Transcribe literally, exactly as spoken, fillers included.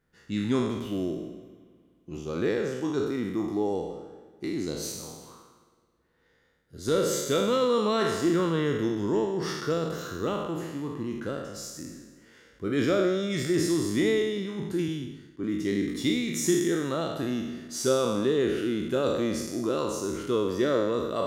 И в нем залез богатырь в дупло и заснул. Застонала мать зеленая дубровушка от храпов его перекатистых. Побежали из лесу звери лютые, полетели птицы пернатые. Сам леший так испугался, что взял